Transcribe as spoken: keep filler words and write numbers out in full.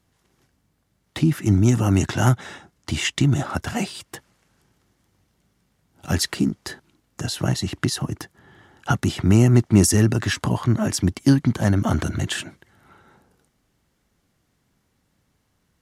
Tief in mir war mir klar, die Stimme hat recht. Als Kind, das weiß ich bis heute, habe ich mehr mit mir selber gesprochen als mit irgendeinem anderen Menschen.